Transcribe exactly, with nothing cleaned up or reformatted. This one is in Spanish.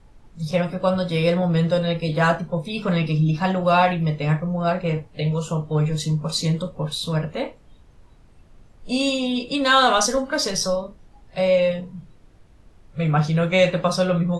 Dijeron que cuando llegue el momento en el que ya tipo fijo, en el que elija el lugar y me tenga que mudar, que tengo su apoyo cien por ciento por suerte. Y, y nada, va a ser un proceso. Eh, me imagino que te pasó lo mismo